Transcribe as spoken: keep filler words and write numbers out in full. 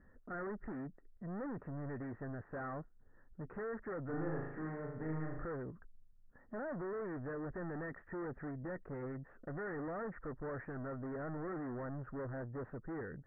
I repeat, in many communities in the South, the character of the ministry is being improved. And I believe that within the next two or three decades, a very large proportion of the unworthy ones will have disappeared.